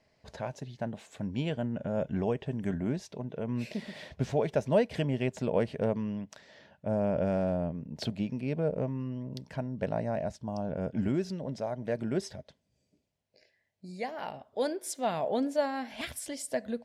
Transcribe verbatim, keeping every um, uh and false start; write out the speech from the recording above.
tatsächlich dann von mehreren äh, Leuten gelöst. Und ähm, bevor ich das neue Krimi-Rätsel euch ähm, äh, äh, zugegen gebe, ähm, kann Bella ja erstmal äh, lösen und sagen, wer gelöst hat. Ja, und zwar unser herzlichster Glückwunsch